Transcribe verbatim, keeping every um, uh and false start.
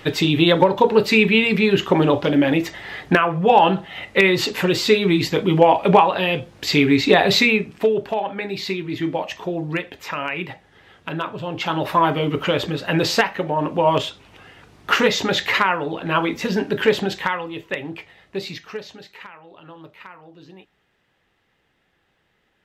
the T V. I've got a couple of T V reviews coming up in a minute. Now, one is for a series that we watch, well, a series, yeah, a four-part mini-series we watched called Riptide, and that was on Channel five over Christmas. And the second one was Christmas Carol. Now, it isn't the Christmas Carol you think. This is Christmas Carol, and on the carol there's an...